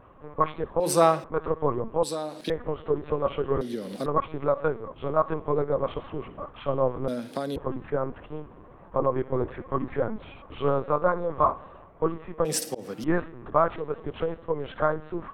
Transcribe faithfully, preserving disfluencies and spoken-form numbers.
właśnie poza metropolią, poza piękną stolicą naszego regionu. A no właśnie dlatego, że na tym polega wasza służba, szanowne panie policjantki, panowie policjanci, że zadaniem was, Policji Państwowej, jest dbać o bezpieczeństwo mieszkańców